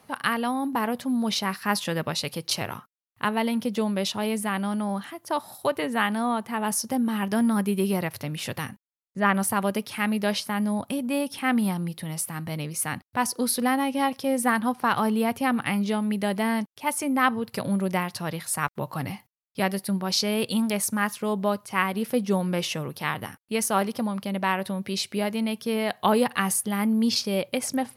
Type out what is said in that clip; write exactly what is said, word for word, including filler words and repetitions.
یا الان براتون مشخص شده باشه که چرا. اول اینکه جنبش‌های زنان و حتی خود زن‌ها توسط مردان نادیده گرفته می‌شدن. زن‌ها سواد کمی داشتن و عده کمی هم میتونستن بنویسن. پس اصولاً اگر که زن‌ها فعالیتی هم انجام میدادن، کسی نبود که اون رو در تاریخ ثبت بکنه. یادتون باشه این قسمت رو با تعریف جنبش شروع کردم. یه سوالی که ممکنه براتون پیش بیاد اینه که آیا اصلاً میشه اسم